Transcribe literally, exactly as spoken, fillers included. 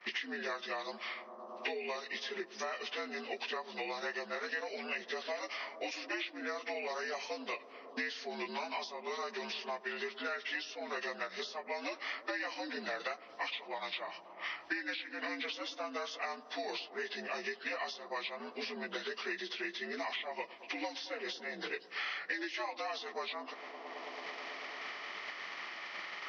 iki milyar civarım dollar itirib və ötən il oktyabr olan rəqəmlərə görə onun ehtiyatları otuz beş milyar dollara yaxındır. Neft fondundan Azadlı Radionusuna bildirdilər ki, son rəqəmlər hesablanır və yaxın günlərdə açıqlanacaq. Bir neçə gün öncəsi Standard and Poor's reyting agentliyi Azərbaycanın uzun müddətli kredit reytingini aşağı tullantı səviyyəsinə indirib. İndiki halda Azərbaycan